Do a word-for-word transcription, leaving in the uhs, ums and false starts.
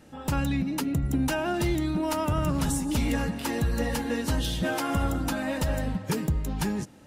alinda imwa nasikia kelele za shangwe.